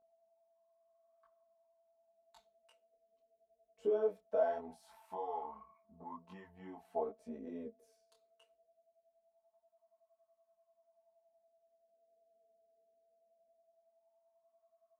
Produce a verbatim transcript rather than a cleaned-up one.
twelve times four go give you forty-eight.